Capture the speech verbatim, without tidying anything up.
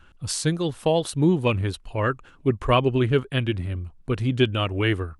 A single false move on his part would probably have ended him, but he did not waver.